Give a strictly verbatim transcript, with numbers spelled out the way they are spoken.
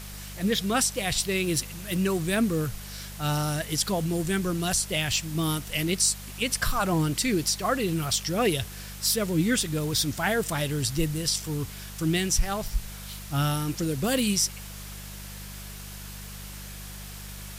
And this mustache thing is in November. Uh, it's called Movember Mustache Month, and it's it's caught on too. It started in Australia several years ago with some firefighters did this for, for Men's Health, um, for their buddies.